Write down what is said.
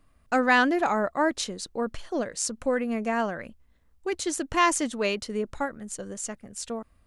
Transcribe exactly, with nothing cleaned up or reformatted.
Around it are arches or pillars supporting a gallery, which is the passageway to the apartments of the second story.